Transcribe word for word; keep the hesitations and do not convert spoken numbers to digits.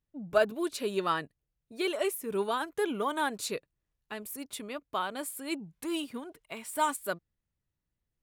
بدبو چھےٚ یوان ییٚلہ أسۍ رُوان تہٕ لونان چھ، امہ سۭتۍ چھ مےٚ پانس سۭتۍ دٕے ہُنٛد احساس سپدان۔